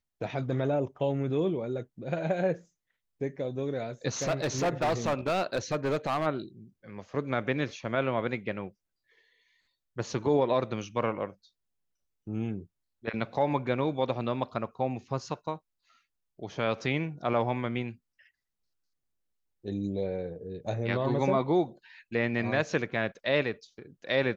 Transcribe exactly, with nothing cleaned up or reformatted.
لحد ما لقى القوم دول وقال لك بس سكه ودغري على السكه، الس- احنا هنلاقي السد في الهند. اصلا ده السد ده اتعمل المفروض ما بين الشمال وما بين الجنوب، بس جوه الارض مش بره الارض. امم. لان قوم الجنوب واضح ان هم كانوا قوم فسقه وشياطين، الا وهم مين؟ ال- اهل النار ياجوج مثلا. وماجوج. لان اه. الناس اللي كانت قالت اتقالت